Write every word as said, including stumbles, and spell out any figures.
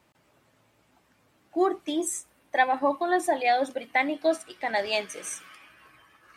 Curtiss trabajó con los aliados británicos y canadienses.